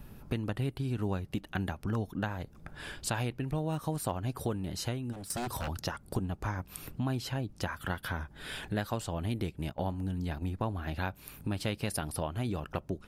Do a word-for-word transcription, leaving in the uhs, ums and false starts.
เป็นประเทศที่รวยติดอันดับโลกได้สาเหตุเป็นเพราะว่าเขาสอนให้คนเนี่ยใช้เงินซื้อของจากคุณภาพไม่ใช่จากราคาและเขาสอนให้เด็กเนี่ยออมเงินอย่างมีเป้าหมายครับไม่ใช่แค่สั่งสอนให้หยอดกระปุก